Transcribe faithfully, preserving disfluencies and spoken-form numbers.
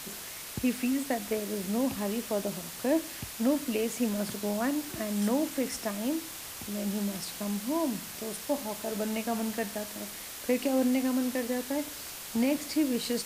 He feels that there is no hurry for the hawker, no place he must go on and no fixed time when he must come home. तो उसको hawker बनने का मन कर जाता है. फिर क्या बनने का मन कर जाता है? Next he wishes